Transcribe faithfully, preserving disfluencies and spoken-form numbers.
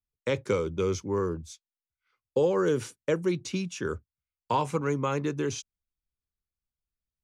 echoed those words, or if every teacher often reminded their